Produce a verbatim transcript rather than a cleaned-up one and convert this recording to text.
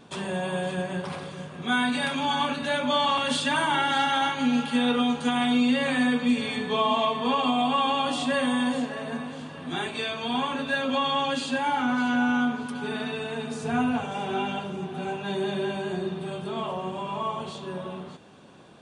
مگه مرده باشم که رقیه بی باباشه، مگه مرده باشم که سرم